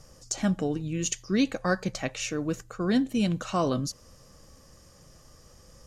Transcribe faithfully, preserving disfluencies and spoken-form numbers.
temple used Greek architecture with Corinthian columns